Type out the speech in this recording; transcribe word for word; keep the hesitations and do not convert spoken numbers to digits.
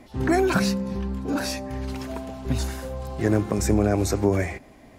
Relax. Relax. Yan ang pangsimula mo sa buhay.